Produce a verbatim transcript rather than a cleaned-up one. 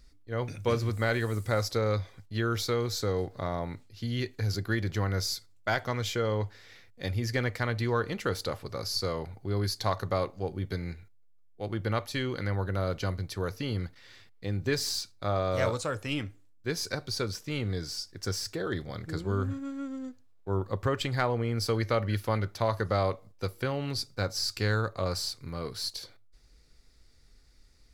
you know, buzz with Maddie over the past uh, year or so. So um, he has agreed to join us back on the show, and he's going to kind of do our intro stuff with us. So we always talk about what we've been what we've been up to, and then we're going to jump into our theme. In this uh, yeah, what's our theme? This episode's theme is it's a scary one because we're we're approaching Halloween, so we thought it'd be fun to talk about the films that scare us most.